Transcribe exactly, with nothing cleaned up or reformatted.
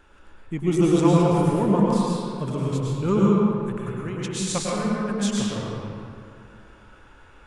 It was the result of four months of the most noble and courageous suffering and struggle.